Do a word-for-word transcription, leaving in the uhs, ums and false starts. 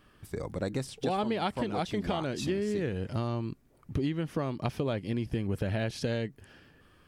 feel. But I guess just well, from, I mean, I can, I can kind of, yeah, yeah. Um, but even from, I feel like anything with a hashtag,